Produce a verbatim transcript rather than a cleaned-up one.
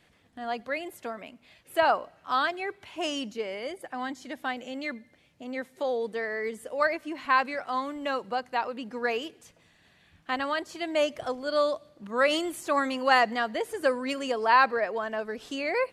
And I like brainstorming. So on your pages, I want you to find in your in your folders, or if you have your own notebook, that would be great. And I want you to make a little brainstorming web. Now, this is a really elaborate one over here.